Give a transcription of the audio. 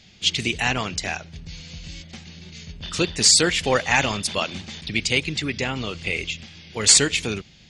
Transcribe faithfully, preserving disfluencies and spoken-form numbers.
to the Add-on tab. Click the Search for Add-ons button to be taken to a download page, or search for the